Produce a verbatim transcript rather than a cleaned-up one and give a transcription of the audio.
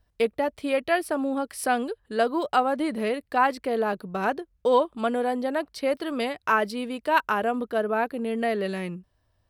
एकटा थिएटर समूहक सङ्ग लघु अवधि धरि काज कयलाक बाद ओ मनोरञ्जनक क्षेत्रमे आजीविका आरम्भ करबाक निर्णय लेलनि।